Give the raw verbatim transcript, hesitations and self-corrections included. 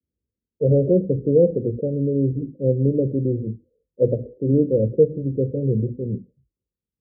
On rencontre souvent cette terminologie en hématologie, en particulier dans la classification des leucémies.